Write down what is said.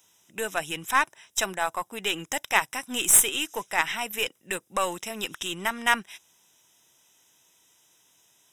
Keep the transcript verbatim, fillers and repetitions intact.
đưa vào hiến pháp, trong đó có quy định tất cả các nghị sĩ của cả hai viện được bầu theo nhiệm kỳ năm năm